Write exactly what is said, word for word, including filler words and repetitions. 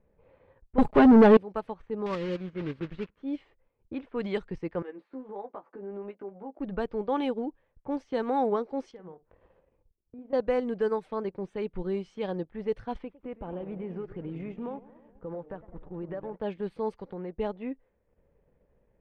Pourquoi nous n'arrivons pas forcément à réaliser nos objectifs? Il faut dire que c'est quand même souvent parce que nous nous mettons beaucoup de bâtons dans les roues, consciemment ou inconsciemment. Isabelle nous donne enfin des conseils pour réussir à ne plus être affecté par l'avis des autres et les jugements, comment faire pour trouver davantage de sens quand on est perdu.